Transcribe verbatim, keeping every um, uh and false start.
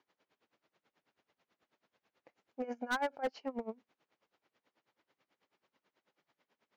Не знаю почему.